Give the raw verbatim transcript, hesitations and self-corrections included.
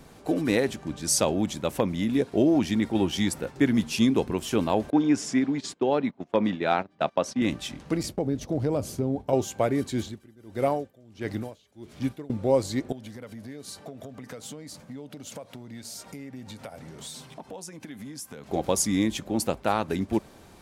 com o médico de saúde da família ou o ginecologista, permitindo ao profissional conhecer o histórico familiar da paciente. Principalmente com relação aos parentes de primeiro grau, com diagnóstico de trombose ou de gravidez, com complicações e outros fatores hereditários. Após a entrevista com a paciente constatada a importância